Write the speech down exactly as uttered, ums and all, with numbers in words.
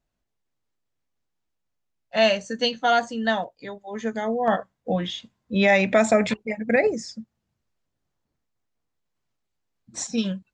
É, você tem que falar assim, não, eu vou jogar War hoje. E aí passar o dia inteiro pra isso. Sim.